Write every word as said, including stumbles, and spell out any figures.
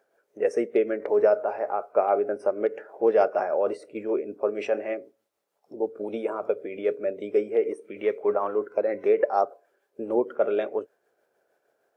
जैसे ही पेमेंट हो जाता है, आपका आवेदन सबमिट हो जाता है और इसकी जो इन्फॉर्मेशन है वो पूरी यहाँ पर पीडीएफ में दी गई है। इस पीडीएफ को डाउनलोड करें, डेट आप नोट कर लें। उस